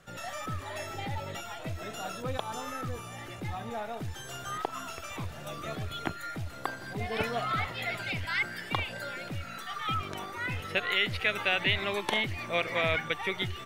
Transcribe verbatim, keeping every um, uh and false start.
साजू भाई आ रहा हूँ मैं, अभी आ रहा हूँ। सर एज क्या बता दें इन लोगों की और बच्चों की?